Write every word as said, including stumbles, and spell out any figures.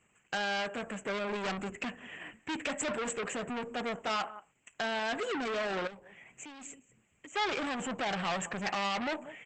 Öö, toivottavasti ei ole liian pitkä, pitkät sepustukset, mutta tota, öö, viime joulu, siis se oli ihan superhauska se aamu.